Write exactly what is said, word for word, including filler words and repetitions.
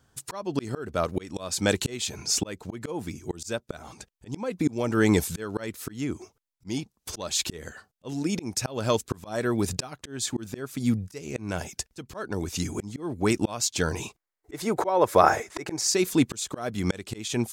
You've probably heard about weight loss medications like Wegovy or Zepbound, and you might be wondering if they're right for you. Meet PlushCare, a leading telehealth provider with doctors who are there for you day and night to partner with you in your weight loss journey. If you qualify, they can safely prescribe you medication